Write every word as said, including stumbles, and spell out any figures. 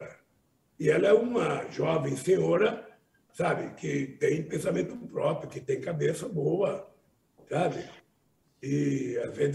E ela é uma jovem senhora, sabe, que tem pensamento próprio, que tem cabeça boa, sabe? E às vezes